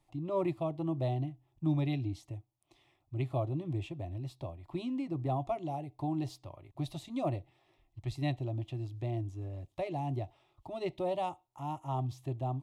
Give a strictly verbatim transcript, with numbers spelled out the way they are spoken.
non ricordano bene numeri e liste, ricordano invece bene le storie. Quindi dobbiamo parlare con le storie. Questo signore, il presidente della Mercedes-Benz Thailandia, come ho detto, era a Amsterdam